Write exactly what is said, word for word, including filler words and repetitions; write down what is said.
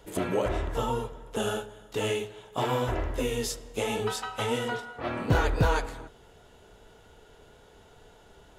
For what? Though the day all these games end. Knock, knock.